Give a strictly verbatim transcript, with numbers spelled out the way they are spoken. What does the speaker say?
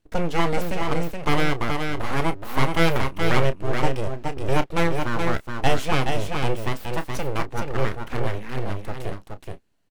Enjoy listening to Panama, Arab, Fatana, Manipur Radio, Vietnam, Asia, Asia, and Fast Network, Network, Network, Network, Network, Network,